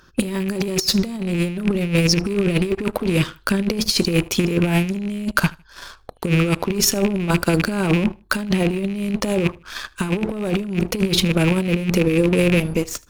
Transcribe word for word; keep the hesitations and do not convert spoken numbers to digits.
Ihanga lya Sudan riine oburemeezi bw'eibura ry'ebyokurya kandi eki kireetiire banyin'eka kugumirwa kuriisa ab'omu maka gaabo kandi hariyo n'entaro ahabw'okuba bari omu butegetsi nibarwanira entebe y'obwebembezi.